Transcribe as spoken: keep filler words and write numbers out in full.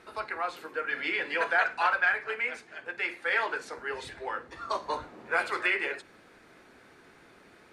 The fucking roster from W W E, and you know what that automatically means? That they failed at some real sport. That's what they did.